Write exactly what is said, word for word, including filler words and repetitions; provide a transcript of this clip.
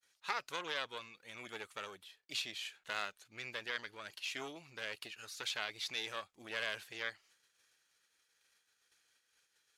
Hát valójában én úgy vagyok vele, hogy is-is. Tehát minden gyermekban egy kis jó, de egy kis összeság is néha úgy elfér.